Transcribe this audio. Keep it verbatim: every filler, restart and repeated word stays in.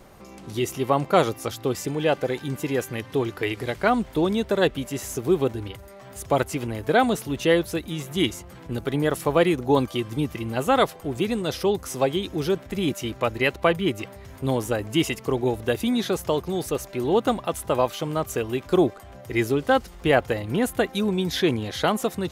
Если вам кажется, что симуляторы интересны только игрокам, то не торопитесь с выводами. Спортивные драмы случаются и здесь. Например, фаворит гонки Дмитрий Назаров уверенно шел к своей уже третьей подряд победе, но за десять кругов до финиша столкнулся с пилотом, отстававшим на целый круг. Результат — пятое место и уменьшение шансов на